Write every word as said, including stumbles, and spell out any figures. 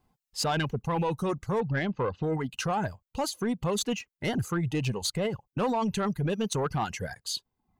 Sign up with promo code PROGRAM for a four-week trial, plus free postage and free digital scale. No long-term commitments or contracts.